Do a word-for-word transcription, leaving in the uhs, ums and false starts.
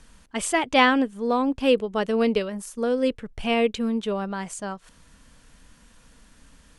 I sat down at the long table by the window and slowly prepared to enjoy myself.